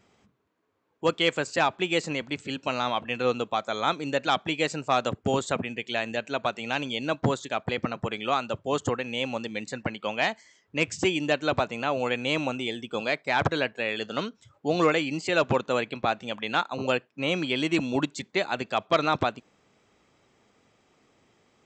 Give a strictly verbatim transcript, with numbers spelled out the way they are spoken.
Okay, first application எப்படி fill பண்ணலாம் அப்படின்றத வந்து பார்த்துடலாம். இந்த இடத்துல அப்ளிகேஷன் ஃபார் த போஸ்ட் அப்படின்னு இருக்குல்ல, இந்த இடத்துல பார்த்தீங்கன்னா நீங்கள் என்ன போஸ்ட்டுக்கு அப்ளை பண்ண போகிறீங்களோ அந்த போஸ்ட்டோட நேம் வந்து மென்ஷன் பண்ணிக்கோங்க. நெக்ஸ்ட்டு இந்த இடத்துல பார்த்தீங்கன்னா உங்களோட நேம் வந்து எழுதிக்கோங்க, கேபிட்டல் லெட்டர் எழுதணும். உங்களோட இனிஷியலை பொறுத்த வரைக்கும் பார்த்தீங்க அப்படின்னா உங்கள் நேம் எழுதி முடிச்சுட்டு அதுக்கப்புறம் தான் பார்த்தி